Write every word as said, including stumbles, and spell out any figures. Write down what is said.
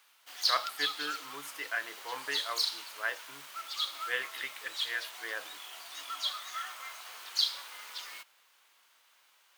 Stadtviertel musste eine Bombe aus dem Zweiten Weltkrieg entschärft werden.